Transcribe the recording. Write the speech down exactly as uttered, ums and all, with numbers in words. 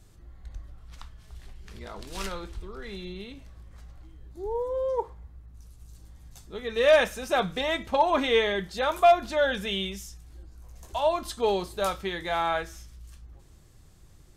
We got one oh three. Woo! Look at this. This is a big pull here. Jumbo jerseys. Old school stuff here, guys.